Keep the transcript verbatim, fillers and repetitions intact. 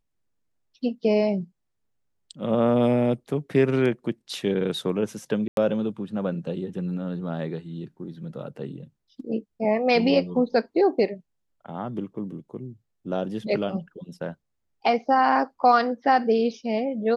ठीक है। अ, तो फिर कुछ सोलर सिस्टम के बारे में तो पूछना बनता ही है, जनरल नॉलेज में आएगा ही, ये क्विज में तो आता ही है। ठीक है, मैं भी एक तो पूछ सकती हूँ फिर। हाँ बिल्कुल बिल्कुल। लार्जेस्ट देखो, प्लानिट कौन सा है? ऐसा कौन सा देश है जो